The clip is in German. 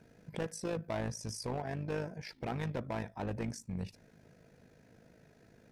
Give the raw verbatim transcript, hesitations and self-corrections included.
Plätze bei Saisonende sprangen dabei allerdings nicht.